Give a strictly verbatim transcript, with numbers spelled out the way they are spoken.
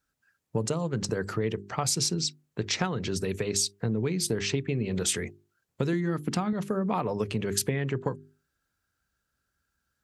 We'll delve into their creative processes, the challenges they face, and the ways they're shaping the industry. Whether you're a photographer or model looking to expand your portfolio,